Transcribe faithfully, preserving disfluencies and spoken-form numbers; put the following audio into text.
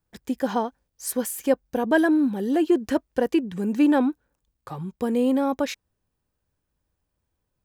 कार्तिकः स्वस्य प्रबलं मल्लयुद्धप्रतिद्वन्द्विनं कम्पनेन अपश्यत्।